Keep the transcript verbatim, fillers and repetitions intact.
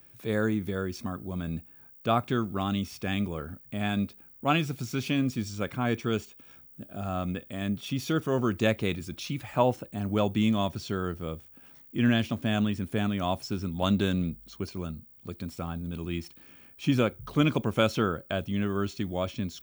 Very, very smart woman, Doctor Ronnie Stangler. And Ronnie's a physician, she's a psychiatrist, um, and she served for over a decade as a chief health and well-being officer of, of international families and family offices in London, Switzerland, Liechtenstein, and the Middle East. She's a clinical professor at the University of Washington